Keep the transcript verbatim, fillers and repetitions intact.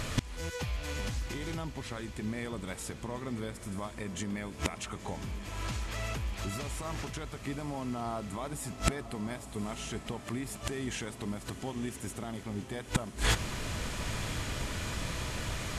ili nam pošaljite mail adrese program dvesta dva at gmail tačka com. Za sam početak idemo na dvadeset peto mesto naše top liste i šesto mesto pod liste stranih noviteta.